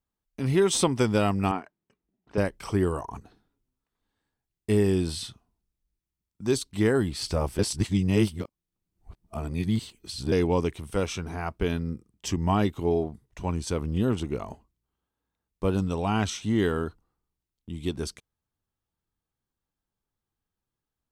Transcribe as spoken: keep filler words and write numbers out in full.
and here's something that I'm not that clear on, is this Gary stuff. Say, well, the confession happened to Michael twenty-seven years ago, but in the last year, you get this.